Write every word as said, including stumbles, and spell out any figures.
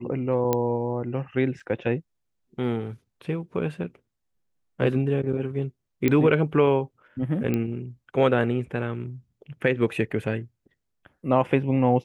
en los, los reels, ¿cachai? Mm, sí, puede ser. Ahí Es- tendría que ver bien. Y tú, por sí. ejemplo, Ujú. en, ¿cómo estás en Instagram, Facebook, si es que usáis? No, Facebook no